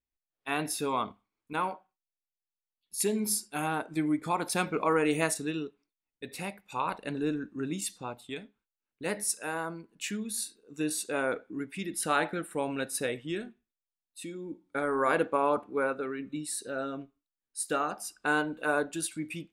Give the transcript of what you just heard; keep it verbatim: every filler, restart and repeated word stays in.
and so on. Now, since uh, the recorder template already has a little attack part and a little release part here, let's um, choose this uh, repeated cycle from, let's say, here to uh, right about where the release um, starts, and uh, just repeat